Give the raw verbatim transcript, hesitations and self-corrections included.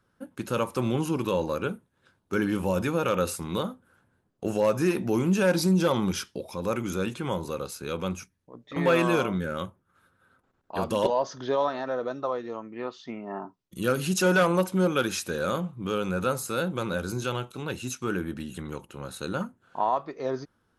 Bir tarafta Munzur Dağları. Böyle bir vadi var arasında. O vadi boyunca Erzincan'mış. O kadar güzel ki manzarası ya. Ben, Hadi ben ya. bayılıyorum ya. Ya Abi dağ doğası güzel olan yerlere ben de bayılıyorum biliyorsun ya. ya hiç öyle anlatmıyorlar işte ya. Böyle nedense ben Erzincan hakkında hiç böyle bir bilgim yoktu mesela. Abi Erzincan